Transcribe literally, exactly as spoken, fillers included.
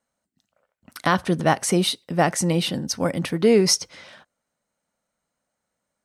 after the vaccinations were introduced,